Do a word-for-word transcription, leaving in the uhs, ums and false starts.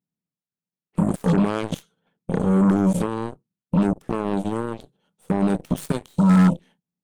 le fromage, euh, le vin, nos plats en viande, enfin, on a tout ça qui,